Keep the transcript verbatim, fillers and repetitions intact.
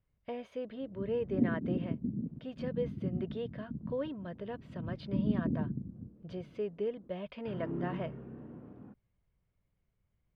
ऐसे भी बुरे दिन आते हैं कि जब इस जिंदगी का कोई मतलब समझ नहीं आता, जिससे दिल बैठने लगता है।